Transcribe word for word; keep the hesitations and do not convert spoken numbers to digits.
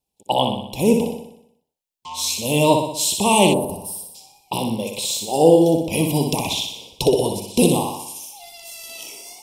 On table, snail spiraleth and makes slow, painful dash towards dinner.